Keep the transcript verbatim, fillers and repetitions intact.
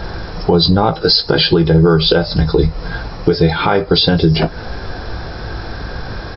was not especially diverse ethnically, with a high percentage